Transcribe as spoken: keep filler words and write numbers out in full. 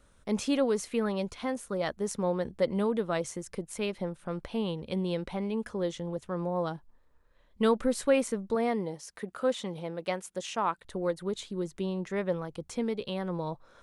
Antito was feeling intensely at this moment that no devices could save him from pain in the impending collision with Romola. No persuasive blandness could cushion him against the shock towards which he was being driven like a timid animal